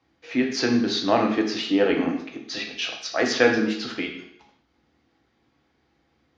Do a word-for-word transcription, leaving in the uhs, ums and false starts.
vierzehn- bis neunundvierzig-Jährigen geben sich mit Schwarz-Weiß-Fernsehen nicht zufrieden.